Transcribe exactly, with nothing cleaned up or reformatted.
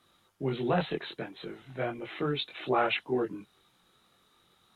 was less expensive than the first Flash Gordon.